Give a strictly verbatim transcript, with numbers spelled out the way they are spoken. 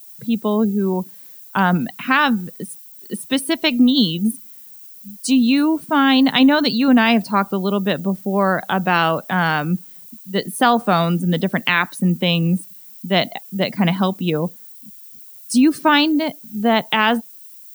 people who um, have sp- specific needs. Do you find, I know that you and I have talked a little bit before about um, the cell phones and the different apps and things that, that kind of help you. Do you find that as